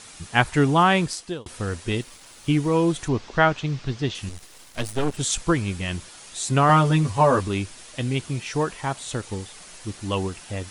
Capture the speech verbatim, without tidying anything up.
After lying still for a bit, he rose to a crouching position, as though to spring again, snarling horribly and making short half circles with lowered head.